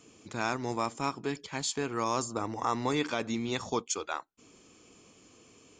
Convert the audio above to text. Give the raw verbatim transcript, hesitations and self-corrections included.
تر موفق به کشف راز و معمای قدیمی خود شدم.